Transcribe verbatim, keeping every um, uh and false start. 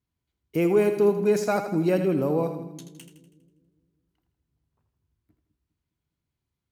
ewé tó gbé sákúyẹ́dò lọ́wọ́.